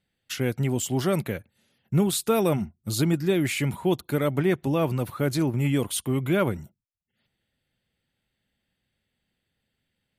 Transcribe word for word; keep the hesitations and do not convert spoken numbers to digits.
от него служанка, на усталом, замедляющем ход корабле плавно входил в Нью-Йоркскую гавань,